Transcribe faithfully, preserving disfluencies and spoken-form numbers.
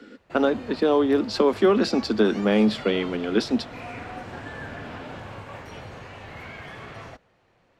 And I, you know, you, so if you're listening to the mainstream and you're listening to